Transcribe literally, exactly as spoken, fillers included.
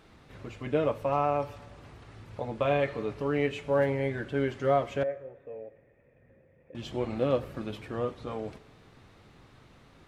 which we done a five on the back with a three inch spring anchor, two inch drop shackle, so it just wasn't enough for this truck. So